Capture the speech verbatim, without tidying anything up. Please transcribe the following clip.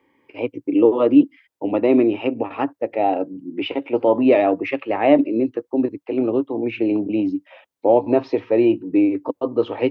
في حته اللغه دي. هم دايما يحبوا حتى ك بشكل طبيعي او بشكل عام ان انت تكون بتتكلم لغتهم مش الانجليزي. فهو في نفس الفريق بيقدسوا حته